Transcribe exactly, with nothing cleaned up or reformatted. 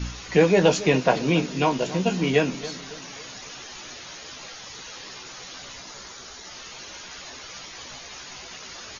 Creo que doscientos mil, no, doscientos millones.